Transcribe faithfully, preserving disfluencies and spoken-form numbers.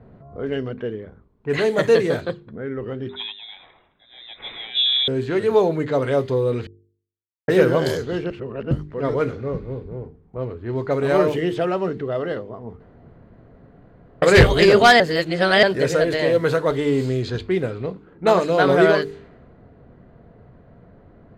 Hoy no hay materia. ¿Que no hay materia? No hay localista. Pues yo llevo muy cabreado todos los... Ayer, vamos. Eh, eso, eso, no, no, bueno, no, no, no. Vamos, llevo cabreado... Bueno, si hablamos de tu cabreo, vamos. Cabreo, sí, igual es, es, ni son antes, ya sabes que yo me saco aquí mis espinas, ¿no? No, no, no, lo digo...